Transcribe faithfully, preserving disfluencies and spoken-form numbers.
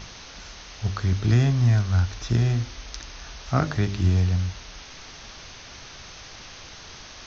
укрепление ногтей акригелем.